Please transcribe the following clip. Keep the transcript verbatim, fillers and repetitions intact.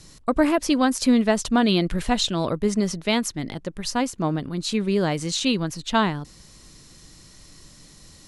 Or perhaps he wants to invest money in professional or business advancement at the precise moment when she realizes she wants a child.